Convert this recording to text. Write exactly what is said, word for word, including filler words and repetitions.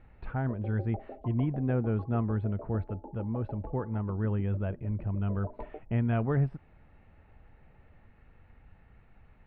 retirement jersey, you need to know those numbers, and of course the, the most important number really is that income number. And uh, we're his